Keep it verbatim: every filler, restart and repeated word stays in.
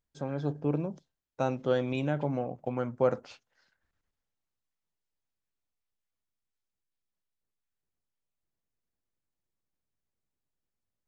son esos turnos, tanto en mina como, como en puerto.